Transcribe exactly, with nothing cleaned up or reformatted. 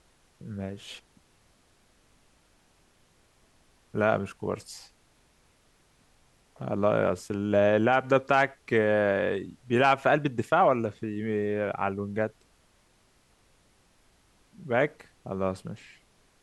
ماشي. لا مش كوارتز. لا اصل اللاعب ده بتاعك آه، بيلعب في قلب الدفاع ولا في على الوينجات؟ باك خلاص ماشي.